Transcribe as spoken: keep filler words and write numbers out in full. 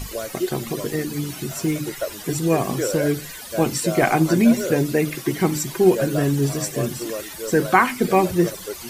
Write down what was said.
I can pop it in and you can see as well. So once you get underneath them, they could become support and then resistance. So back above this